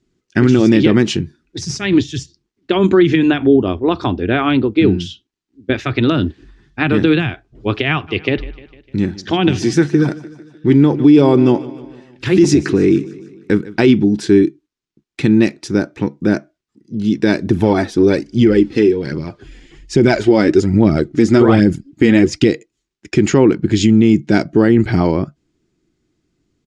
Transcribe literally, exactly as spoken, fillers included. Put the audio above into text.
And we're not in their yeah, dimension. It's the same as just go and breathe in that water. Well, I can't do that. I ain't got gills. Mm. Better fucking learn. How do yeah. I do that? Work it out, dickhead. Yeah, it's kind of it's exactly that. We're not. We are not capable. Physically able to connect to that pl- that that device or that U A P or whatever. So that's why it doesn't work. There's no right. way of being able to get control it because you need that brain power